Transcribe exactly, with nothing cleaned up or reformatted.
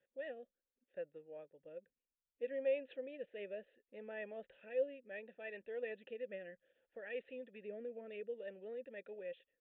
"Well," said the Woggle-Bug, "it remains for me to say this, in my most highly magnified and thoroughly educated manner, for I seem to be the only one able and willing to make a wish.